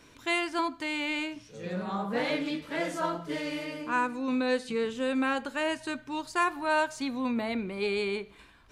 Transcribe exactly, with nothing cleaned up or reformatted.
Présenter. Je m'en vais m'y présenter. À vous, monsieur, je m'adresse pour savoir si vous m'aimez.